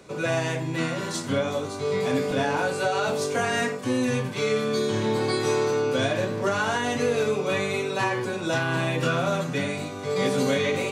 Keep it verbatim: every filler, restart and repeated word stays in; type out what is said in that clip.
Gladness grows and the clouds obstruct the view, but a brighter way like the light of day is waiting.